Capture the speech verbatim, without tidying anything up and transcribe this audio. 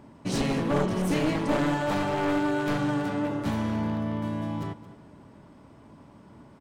život chci dát.